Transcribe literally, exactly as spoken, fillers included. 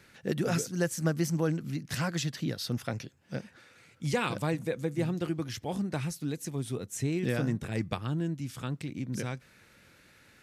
Du hast letztes Mal wissen wollen, wie tragische Trias von Frankl. Ja. Ja, ja, weil, weil wir haben darüber gesprochen, da hast du letzte Woche so erzählt ja. von den drei Bahnen, die Frankl eben ja. sagt.